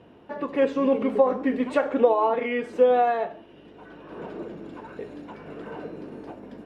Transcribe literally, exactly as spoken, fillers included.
Detto che sono più forti di Chuck Norris. Eh.